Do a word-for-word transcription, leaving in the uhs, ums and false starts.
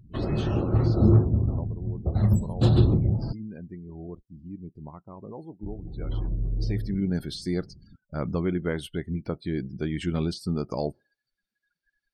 Met andere woorden, vooral dingen gezien en dingen gehoord die hiermee te maken hadden. En dat is ook logisch. Als je zeventien miljoen investeert, uh, dan wil ik bij wijze van spreken niet dat je, dat je journalisten het al